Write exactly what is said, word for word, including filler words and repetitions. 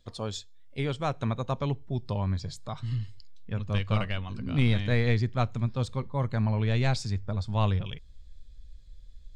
se olisi, ei olisi välttämättä tapellut putoamisesta. Mm. Ja mutta tuota, ei korkeammaltakaan. Niin, että niin. ei, ei sitten välttämättä olisi korkeammalla ollut ja Jässi sitten pelasi Valioliigassa.